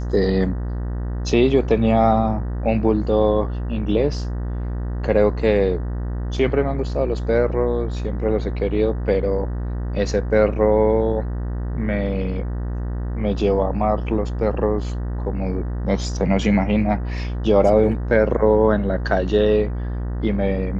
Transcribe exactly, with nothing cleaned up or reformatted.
Este, sí, yo tenía un bulldog inglés. Creo que siempre me han gustado los perros, siempre los he querido, pero ese perro me, me llevó a amar los perros como usted no se imagina. Yo ahora veo un perro en la calle y me,